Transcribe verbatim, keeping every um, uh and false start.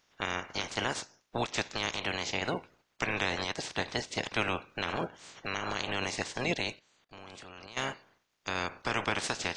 Nah, yang jelas wujudnya Indonesia itu, bendanya itu sudah ada sejak dulu. Namun nama Indonesia sendiri munculnya baru-baru uh, saja